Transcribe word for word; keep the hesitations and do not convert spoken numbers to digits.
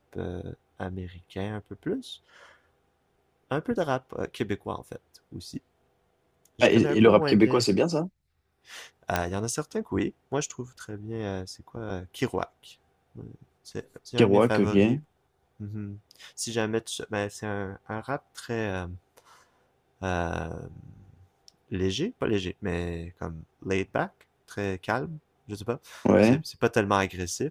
euh, américain un peu plus. Un peu de rap euh, québécois en fait aussi. Je Ah, et, connais un et le peu rap moins québécois, bien. c'est bien ça? Euh, Il y en a certains que oui. Moi je trouve très bien, euh, c'est quoi, euh, Kerouac. Ouais, C'est c'est un de mes Kerouac, favoris. ok. Mhm. Si jamais tu... Ben, c'est un, un rap très euh, euh, léger, pas léger, mais comme laid back, très calme, je sais pas. C'est Ouais. c'est pas tellement agressif,